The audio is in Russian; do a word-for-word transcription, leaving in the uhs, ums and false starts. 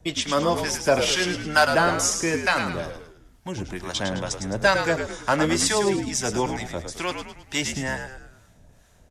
Мичманов и старшин на дамское танго. Мы же приглашаем вас не на танго, а на веселый и задорный фокстрот. Песня